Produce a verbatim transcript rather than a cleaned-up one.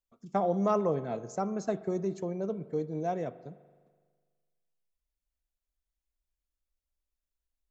Sen onlarla oynardık. Sen mesela köyde hiç oynadın mı? Köyde neler yaptın?